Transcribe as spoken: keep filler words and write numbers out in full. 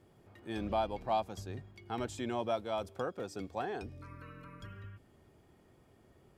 in Bible prophecy? How much do you know about God's purpose and plan?